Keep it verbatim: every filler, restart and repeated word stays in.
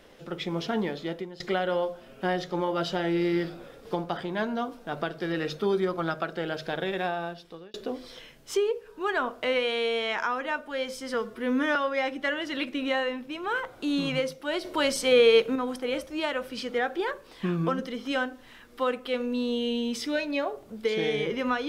los próximos años? ¿Ya tienes claro, sabes, cómo vas a ir compaginando la parte del estudio con la parte de las carreras, todo esto? Sí, bueno, eh, ahora pues eso, primero voy a quitarme selectividad de encima y uh-huh. después pues eh, me gustaría estudiar o fisioterapia uh-huh. o nutrición, porque mi sueño de, sí. de mayor